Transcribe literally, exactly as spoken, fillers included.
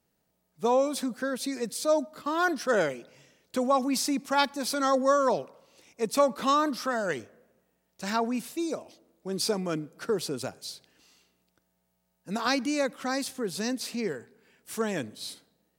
Those who curse you, it's so contrary to what we see practiced in our world. It's so contrary to how we feel when someone curses us. And the idea Christ presents here, friends,